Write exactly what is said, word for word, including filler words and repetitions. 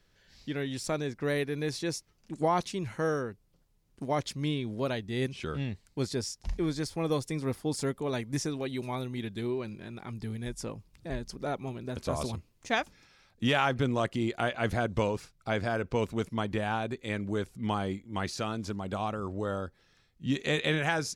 you know, your son is great. And it's just watching her watch me what I did sure. mm. was just, it was just one of those things where full circle, like this is what you wanted me to do. And, and I'm doing it. So yeah, it's that moment. That's, that's, that's awesome. The one. Trev? Yeah, I've been lucky. I, I've had both. I've had it both with my dad and with my my sons and my daughter where you, and, and it has